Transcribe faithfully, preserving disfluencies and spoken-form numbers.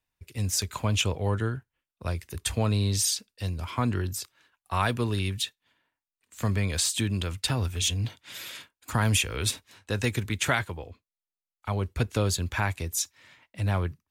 in sequential order, like the twenties and the hundreds, I believed, from being a student of television, crime shows, that they could be trackable. I would put those in packets and I would